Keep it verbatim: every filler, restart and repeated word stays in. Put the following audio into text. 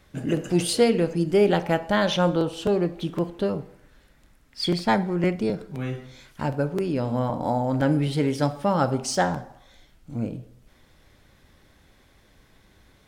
Le poussé, le ridé, la catin, Jean Dosso, le petit Courteau. C'est ça que vous voulez dire? Oui. Ah ben oui, on, on amusait les enfants avec ça. Oui.